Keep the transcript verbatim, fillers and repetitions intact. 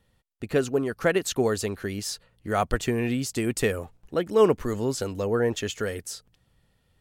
Because when your credit scores increase, your opportunities do too, like loan approvals and lower interest rates.